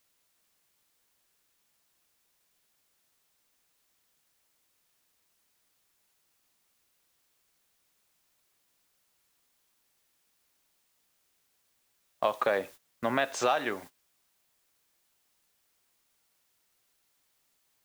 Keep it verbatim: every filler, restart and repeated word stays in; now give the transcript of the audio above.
Ok. Não metes alho?